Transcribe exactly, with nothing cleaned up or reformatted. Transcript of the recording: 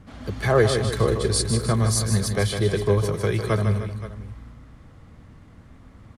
The parish encourages newcomers and especially the growth of the economy.